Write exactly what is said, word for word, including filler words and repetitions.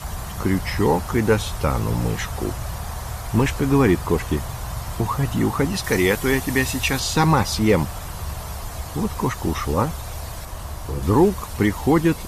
крючок и достану мышку. Мышка говорит кошке: уходи, уходи скорее, а то я тебя сейчас сама съем. Вот кошка ушла. Вдруг приходит